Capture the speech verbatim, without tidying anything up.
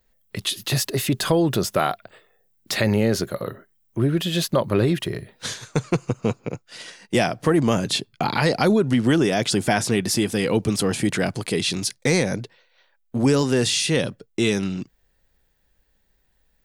It's just, if you told us that ten years ago, we would have just not believed you. Yeah, pretty much. I, I would be really actually fascinated to see if they open source future applications, and will this ship in